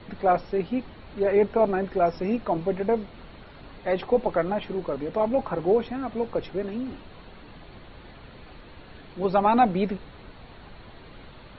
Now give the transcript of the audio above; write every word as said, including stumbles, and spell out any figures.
Class से ही या eighth और नाइन्थ क्लास से ही कॉम्पिटिटिव एज को पकड़ना शुरू कर दिया। तो आप लोग खरगोश हैं, आप लोग कछुए नहीं हैं। वो जमाना बीत